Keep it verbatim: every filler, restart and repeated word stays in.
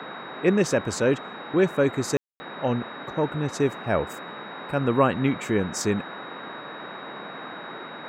In this episode, we're focusing on cognitive health. Can the right nutrients in